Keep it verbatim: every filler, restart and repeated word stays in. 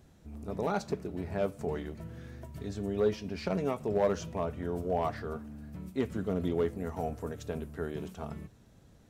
Now the last tip that we have for you is in relation to shutting off the water supply to your washer if you're going to be away from your home for an extended period of time.